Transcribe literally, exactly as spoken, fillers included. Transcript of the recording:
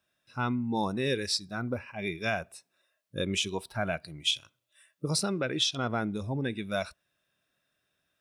هم مانع رسیدن به حقیقت میشه گفت تلقی میشن. میخواستم برای شنونده هامون اگه وقت